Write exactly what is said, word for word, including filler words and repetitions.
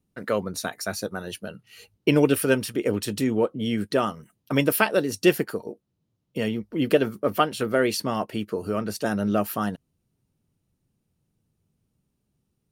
at Goldman Sachs Asset Management in order for them to be able to do what you've done? I mean, the fact that it's difficult, you know, you, you get a, a bunch of very smart people who understand and love finance.